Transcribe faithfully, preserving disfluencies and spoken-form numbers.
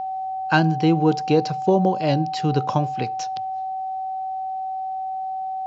and they would get a formal end to the conflict.